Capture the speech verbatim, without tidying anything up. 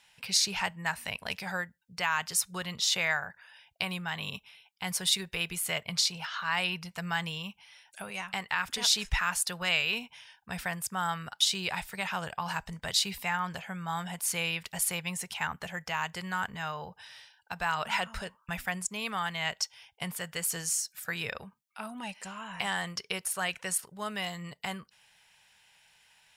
because she had nothing. Like her dad just wouldn't share any money. And so she would babysit and she hid the money. Oh, yeah. And after yep. she passed away, my friend's mom, she, I forget how it all happened, but she found that her mom had saved a savings account that her dad did not know about, wow. had put my friend's name on it and said, this is for you. Oh my God. And it's like this woman, and